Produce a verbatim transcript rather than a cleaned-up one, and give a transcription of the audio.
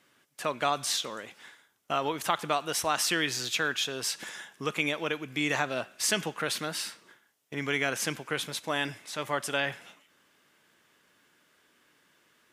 tell God's story. Uh, what we've talked about this last series as a church is looking at what it would be to have a simple Christmas. Anybody got a simple Christmas plan so far today?